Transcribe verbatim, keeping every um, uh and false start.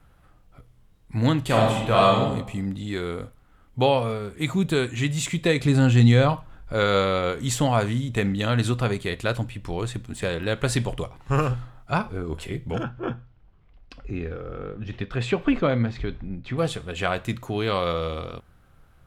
moins de quarante-huit heures avant, et puis il me dit euh, bon, euh, écoute, euh, j'ai discuté avec les ingénieurs, euh, ils sont ravis, ils t'aiment bien, les autres avaient qu'à être là, tant pis pour eux, c'est, c'est, la place est pour toi. Ah, euh, ok, bon. Et euh, j'étais très surpris quand même, parce que tu vois, j'ai arrêté de courir. Euh,